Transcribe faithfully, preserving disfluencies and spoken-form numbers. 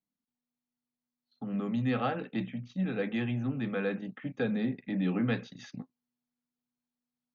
Son eau minérale est utile à la guérison des maladies cutanées et des rhumatismes.